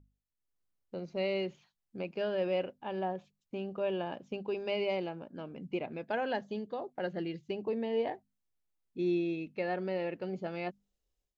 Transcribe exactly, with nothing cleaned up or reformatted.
Entonces, me quedo de ver a las cinco de la, cinco y media de la, ma- no, mentira, me paro a las cinco para salir cinco y media y quedarme de ver con mis amigas.